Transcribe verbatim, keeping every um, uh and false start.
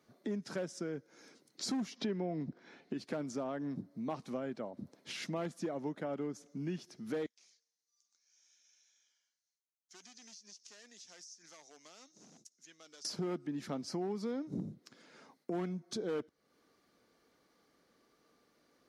Interesse, Zustimmung. Ich kann sagen, macht weiter. Schmeißt die Avocados nicht weg. Für die, die mich nicht kennen, ich heiße Sylvain Romain. Wie man das hört, bin ich Franzose. Und äh,